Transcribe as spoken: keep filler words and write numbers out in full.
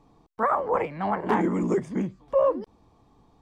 Brown Woody, no one likes me. Boom.